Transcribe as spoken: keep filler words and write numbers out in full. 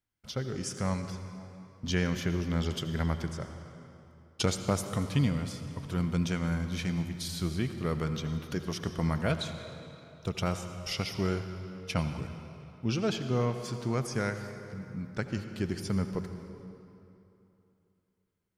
Dlaczego i skąd dzieją się różne rzeczy w gramatyce? Just Past Continuous, o którym będziemy dzisiaj mówić z Suzy, która będzie mi tutaj troszkę pomagać, to czas przeszły ciągły. Używa się go w sytuacjach takich, kiedy chcemy pod...